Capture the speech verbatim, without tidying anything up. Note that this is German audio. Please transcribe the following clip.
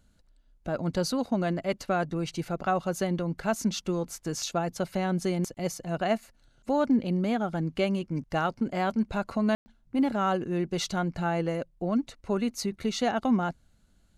Bei Untersuchungen etwa durch die Verbrauchersendung Kassensturz des Schweizer Fernsehens S R F wurden in mehreren gängigen Gartenerdenpackungen Mineralölbestandteile und polyzyklische Aromaten